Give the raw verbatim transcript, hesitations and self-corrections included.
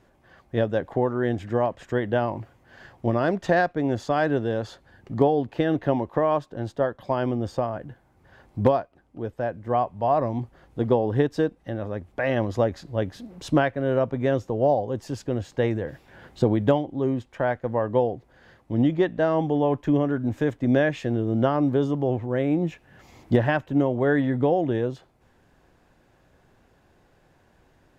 We have that quarter inch drop straight down. When I'm tapping the side of this, gold can come across and start climbing the side. But with that drop bottom, the gold hits it and it's like bam, it's like, like smacking it up against the wall. It's just going to stay there. So we don't lose track of our gold. When you get down below two hundred fifty mesh into the non-visible range, you have to know where your gold is.